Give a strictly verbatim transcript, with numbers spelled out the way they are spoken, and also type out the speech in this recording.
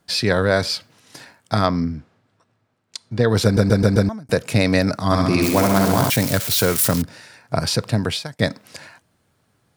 C R S. Um, there was a comment that came in on the What Am I Watching episode from uh, September second.